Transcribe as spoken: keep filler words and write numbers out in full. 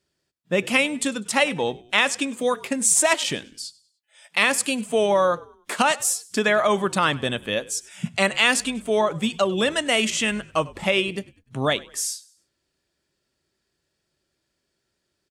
They came to the table asking for concessions, asking for cuts to their overtime benefits, and asking for the elimination of paid breaks.